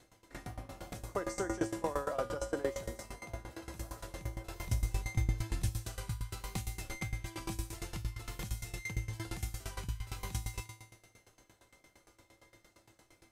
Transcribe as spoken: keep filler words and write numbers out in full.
quick searches for uh, destinations.